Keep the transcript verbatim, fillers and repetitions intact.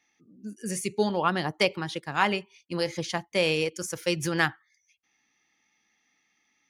זה סיפור נורא מרתק מה שקרה לי, עם רכישת תוספי תזונה.